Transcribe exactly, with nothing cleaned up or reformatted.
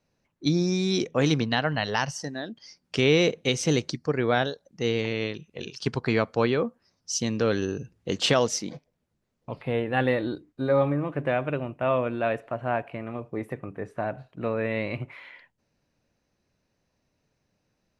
Y hoy eliminaron al Arsenal, que es el equipo rival del el equipo que yo apoyo, siendo el, el Chelsea. Ok, dale, l- lo mismo que te había preguntado la vez pasada que no me pudiste contestar, lo de